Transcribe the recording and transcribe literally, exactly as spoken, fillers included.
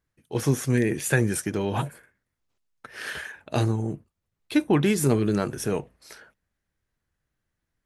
おすすめしたいんですけど、あの、結構リーズナブルなんですよ。